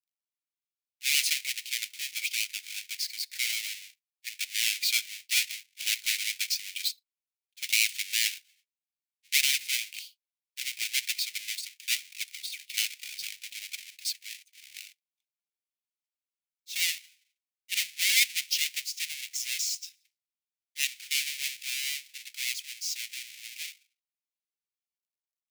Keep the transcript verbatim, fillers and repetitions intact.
And I'm not saying people can't improve their stock after the Olympics, because Kudo and, and Bednarik certainly did. They had great Olympics and just took off from there. But I think, I think the Olympics are the most important of those three categories. I don't think anybody would disagree with me on that. So, in a world where Jacobs didn't exist, and Curry won gold and DeGrasse won seven hundred,